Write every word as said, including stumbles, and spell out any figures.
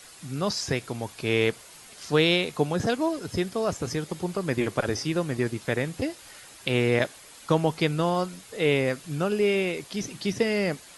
no sé, como que fue, como es algo, siento hasta cierto punto medio parecido, medio diferente, eh, como que no, eh, no le quise, quise